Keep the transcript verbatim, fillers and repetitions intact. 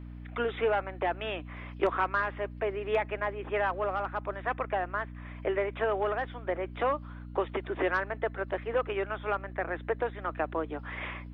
exclusivamente a mí. Yo jamás pediría que nadie hiciera huelga a la japonesa, porque además el derecho de huelga es un derecho constitucionalmente protegido que yo no solamente respeto, sino que apoyo.